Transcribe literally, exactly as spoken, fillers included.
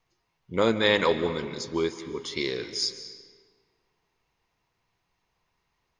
No man or woman is worth your tears.